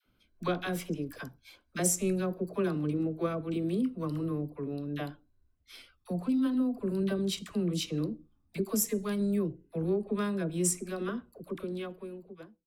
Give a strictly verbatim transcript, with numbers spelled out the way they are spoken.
bwa Afirika basinga kukola mulimu gwa bulimi wamu n'okulunda. Okulima n'okulunda mu kitundu kino bikosebwa nnyo olw'okuba nga byesigama ku kutonnya kw'enkuba